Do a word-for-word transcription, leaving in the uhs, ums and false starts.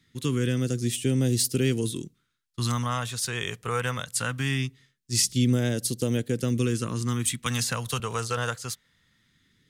Pokud vyjedeme, tak zjišťujeme historii vozu. To znamená, že si projedeme C B I, zjistíme, co tam, jaké tam byly záznamy, případně se auto dovezené, tak se